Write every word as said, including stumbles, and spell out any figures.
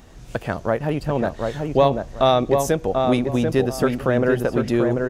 account, right? How do you tell them that? Right? How do you well, tell them that? Um, well, it's simple. Um, we it's we simple. did the search we, parameters we that we do